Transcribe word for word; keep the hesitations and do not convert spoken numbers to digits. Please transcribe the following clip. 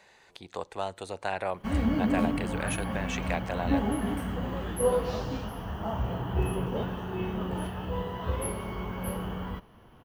Kitott változatára, mert ellenkező esetben sikertelen lett.